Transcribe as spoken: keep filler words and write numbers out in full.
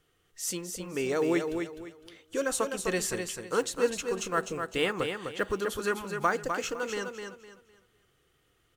cinco seis oito. E olha só que interessante, antes mesmo de continuar com o tema, já podemos fazer um baita questionamento.